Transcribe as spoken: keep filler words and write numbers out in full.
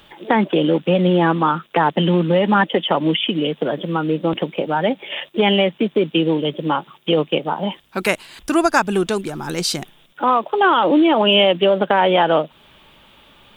စန့်ကျင်လို့ဘယ်နေရာမှာဒါဘယ်လိုလွဲမှားချွတ်ချော်မှုရှိလဲဆိုတော့ကျွန်မမေးခွန်းထုတ်ခဲ့ပါတယ်ပြန်လဲစစ်စစ်ပြီးဖို့လည်းကျွန်မပြောခဲ့ပါတယ်ဟုတ်ကဲ့သူတို့ဘက်ကဘယ်လိုတုံ့ပြန်ပါလဲရှင်အော်ခုနဦးမြတ်ဝင်းရဲ့ပြောစကားအရတော့